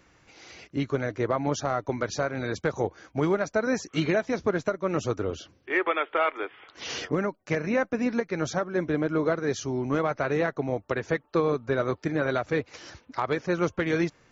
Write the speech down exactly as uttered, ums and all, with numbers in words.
y con el que vamos a conversar en El Espejo. Muy buenas tardes y gracias por estar con nosotros. Sí, buenas tardes. Bueno, querría pedirle que nos hable en primer lugar de su nueva tarea como prefecto de la doctrina de la fe. A veces los periodistas